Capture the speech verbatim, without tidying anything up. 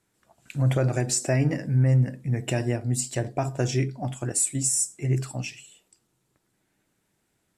Antoine Rebstein mène une carrière musicale partagée entre la Suisse et l'étranger.